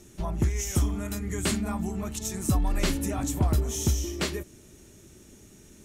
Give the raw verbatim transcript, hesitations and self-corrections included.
Turnanın gözünden vurmak için zamana ihtiyaç varmış.